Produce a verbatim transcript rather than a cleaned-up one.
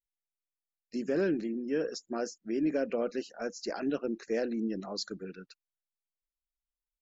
Die Wellenlinie ist meist weniger deutlich als die anderen Querlinien ausgebildet.